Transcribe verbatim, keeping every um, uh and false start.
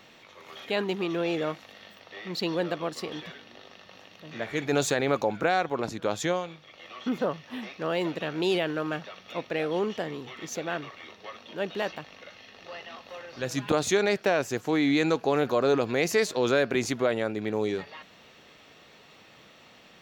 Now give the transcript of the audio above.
que han disminuido un cincuenta por ciento. ¿La gente no se anima a comprar por la situación? No, no entran, miran nomás, o preguntan y, y se van. No hay plata. ¿La situación esta se fue viviendo con el correr de los meses o ya de principio de año han disminuido?